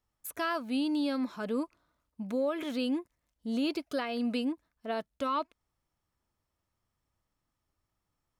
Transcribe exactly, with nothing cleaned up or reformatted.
यसका विनियमहरू bouldering, lead climbing र top